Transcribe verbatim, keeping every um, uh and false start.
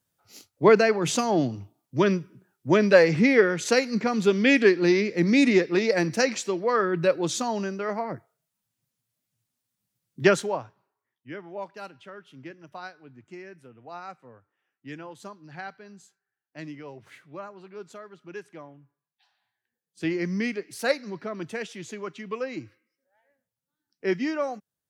where they were sown. When, when they hear, Satan comes immediately, immediately and takes the word that was sown in their heart. Guess what? You ever walked out of church and get in a fight with the kids or the wife, or, you know, something happens and you go, well, that was a good service, but it's gone. See, immediately, Satan will come and test you, see what you believe. If you don't